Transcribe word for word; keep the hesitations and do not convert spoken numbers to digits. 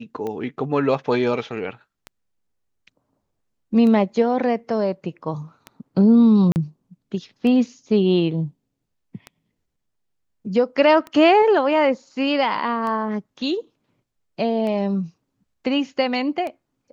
y, co- y cómo lo has podido resolver. Mi mayor reto ético. Mm, difícil. Yo creo que lo voy a decir a- aquí. em, tristemente,